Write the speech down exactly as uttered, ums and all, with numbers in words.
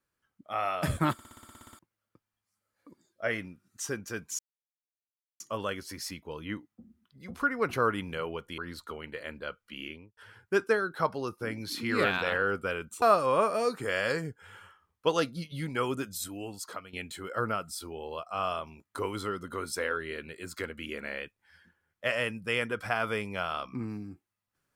Uh, I mean, since it's a Legacy sequel, you you pretty much already know what the story is going to end up being. That there are a couple of things here yeah. and there that it's, oh, okay. But, like, you, you know that Zool's coming into it, or not Zool, um, Gozer the Gozerian is going to be in it. And they end up having, um, mm.